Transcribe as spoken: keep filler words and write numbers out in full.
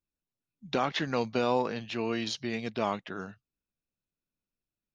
Doctor Nobel enjoys being a doctor.